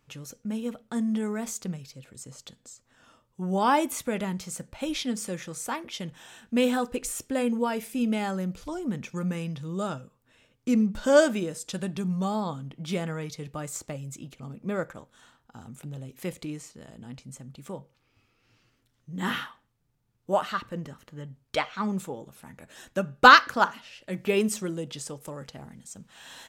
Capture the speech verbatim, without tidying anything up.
individuals may have underestimated resistance. Widespread anticipation of social sanction may help explain why female employment remained low, impervious to the demand generated by Spain's economic miracle um, from the late fifties, uh, nineteen seventy-four. Now, what happened after the downfall of Franco? The backlash against religious authoritarianism.